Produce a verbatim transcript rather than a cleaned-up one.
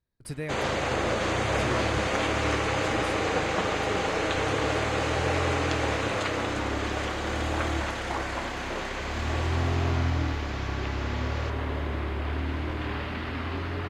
Today I'm